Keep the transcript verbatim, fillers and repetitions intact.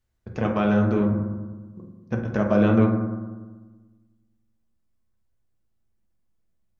trabalhando, tra- trabalhando,